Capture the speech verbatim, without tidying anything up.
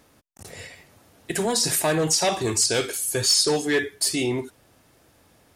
It was the final championship the Soviet team